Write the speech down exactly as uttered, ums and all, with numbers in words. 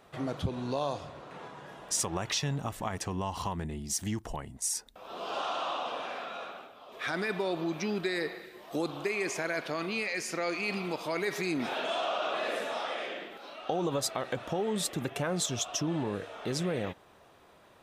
Rahmatullah. Selection of Ayatollah Khamenei's viewpoints. همه با وجود غده سرطانی اسرائیل مخالفیم. All of us are opposed to the cancerous tumor Israel.